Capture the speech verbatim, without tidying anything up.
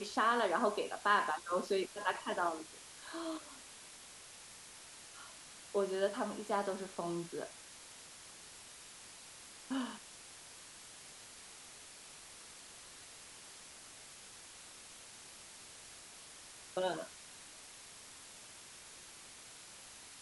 杀了，然后给了爸爸，然后所以爸爸看到了。我觉得他们一家都是疯子。嗯。